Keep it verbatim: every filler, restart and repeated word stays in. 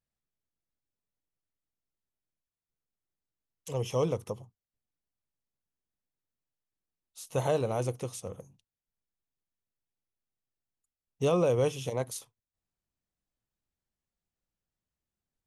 انا مش هقول لك طبعا. استحاله، انا عايزك تخسر يعني. يلا يا باشا عشان اكسب.